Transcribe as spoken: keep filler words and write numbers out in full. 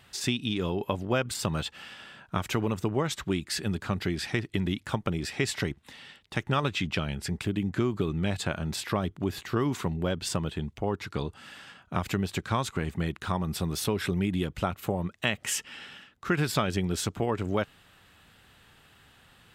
C E O of Web Summit, after one of the worst weeks in the country's in the company's history. Technology giants, including Google, Meta and Stripe, withdrew from Web Summit in Portugal after Mister Cosgrave made comments on the social media platform X, criticising the support of Web